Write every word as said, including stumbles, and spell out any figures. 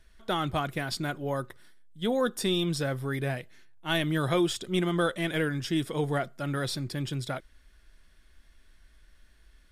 On Podcast Network, your teams every day. I am your host, media member, and editor-in-chief over at thunderous intentions dot com.